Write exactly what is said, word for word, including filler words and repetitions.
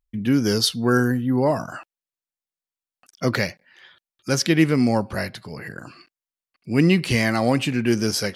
do this where you are. Okay, let's get even more practical here. When you can, I want you to do this exercise.